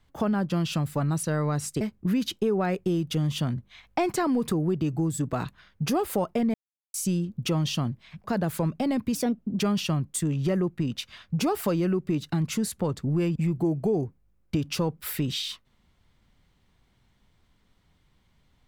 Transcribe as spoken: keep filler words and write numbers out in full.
corner junction for Nasarawa State, reach A Y A junction, enter motor wey dey go Zuba, drop for N N P C junction, okada from N N P C junction to Yellow Page, drop for Yellow Page and choose spot where you go go dey chop fish.